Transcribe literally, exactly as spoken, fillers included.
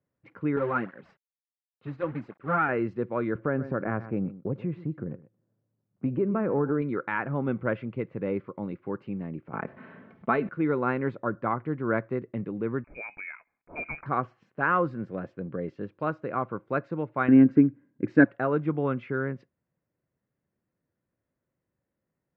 clear aligners. Just don't be surprised if all your friends start asking, what's your secret? Begin by ordering your at-home impression kit today for only fourteen ninety-five. Byte clear aligners are doctor-directed and delivered. Costs thousands less than braces, plus they offer flexible financing, accept eligible insurance,